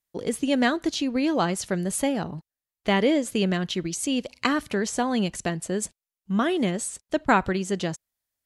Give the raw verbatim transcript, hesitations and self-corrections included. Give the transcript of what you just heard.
is the amount that you realize from the sale. That is the amount you receive after selling expenses minus the property's adjusted